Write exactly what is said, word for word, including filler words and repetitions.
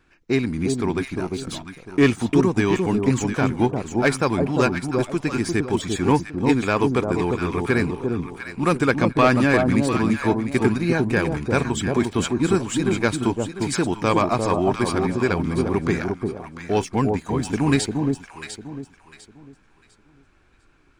El ministro de Finanzas. El futuro de Osborne en su cargo ha estado en duda después de que se posicionó en el lado perdedor del referendo. Durante la campaña, el ministro dijo que tendría que aumentar los impuestos y reducir el gasto si se votaba a favor de salir de la Unión Europea. Osborne dijo este lunes